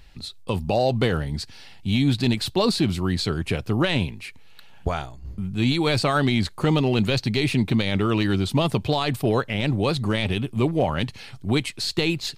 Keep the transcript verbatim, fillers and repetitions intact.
of ball bearings used in explosives research at the range. Wow. The U S. Army's Criminal Investigation Command earlier this month applied for and was granted the warrant, which states